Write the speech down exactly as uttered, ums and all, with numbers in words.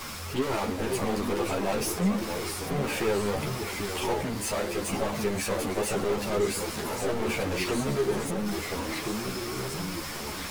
Ja, jetzt haben wir drei Leisten. Ungefähr so Trockenzeit jetzt, nachdem ich es auf dem Wasser geholt habe, ist ungefähr eine Stunde gewesen.